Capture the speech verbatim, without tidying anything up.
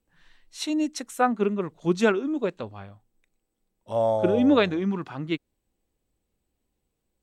신의 측상 그런 걸 고지할 의무가 있다고 봐요. 어... 그런 의무가 있는데 의무를 반기